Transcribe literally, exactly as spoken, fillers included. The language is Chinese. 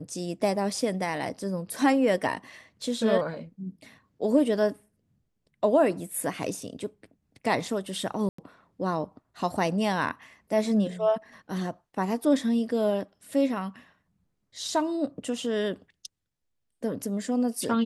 记忆带到现代来，这种穿越感，其实对，嗯我会觉得偶尔一次还行，就感受就是哦，哇哦，好怀念啊。但是你说嗯，啊、把它做成一个非常伤，就是怎怎么说呢？